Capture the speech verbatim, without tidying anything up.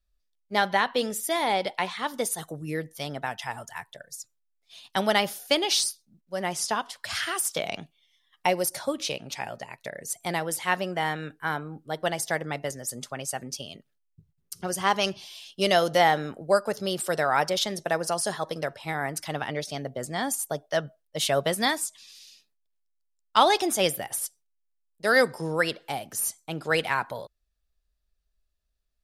Now, that being said, I have this like weird thing about child actors. And when I finished, when I stopped casting, I was coaching child actors, and I was having them, um, like when I started my business in twenty seventeen, I was having, you know, them work with me for their auditions, but I was also helping their parents kind of understand the business, like the, the show business. All I can say is this: there are great eggs and great apples.